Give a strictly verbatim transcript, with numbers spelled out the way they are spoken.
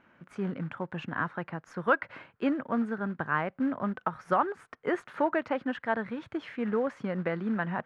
Ziel im tropischen Afrika zurück in unseren Breiten. Und auch sonst ist vogeltechnisch gerade richtig viel los hier in Berlin. Man hört